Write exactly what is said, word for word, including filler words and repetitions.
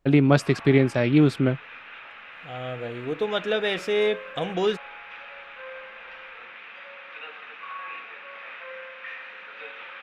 खाली मस्त एक्सपीरियंस आएगी उसमें। हाँ भाई, वो तो मतलब ऐसे हम बोल